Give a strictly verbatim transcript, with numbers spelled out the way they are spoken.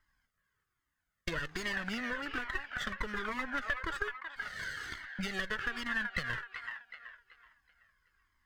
Ya, viene lo mismo mi placa, son como dos de estas cosas, y en la caja viene una antena.